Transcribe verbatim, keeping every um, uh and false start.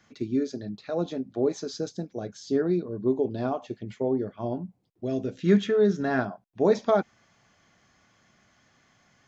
to use an intelligent voice assistant like Siri or Google Now to control your home? Well, the future is now. VoicePod